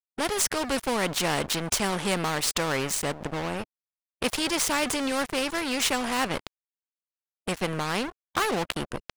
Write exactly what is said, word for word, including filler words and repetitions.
"Let us go before a judge and tell him our stories," said the boy. "If he decides in your favor, you shall have it. If in mine, I will keep it."